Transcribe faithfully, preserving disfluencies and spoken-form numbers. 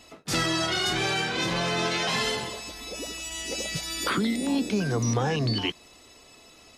Creating a mind